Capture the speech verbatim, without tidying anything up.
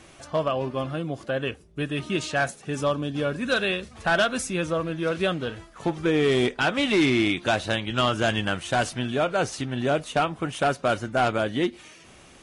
ها و ارگان‌های مختلف بدهی شصت هزار میلیاردی داره، طلب سی هزار میلیاردی هم داره. خب امیری قشنگ نازنینم، شصت میلیارد از سی میلیارد شم کن، شصت بر ده بر یک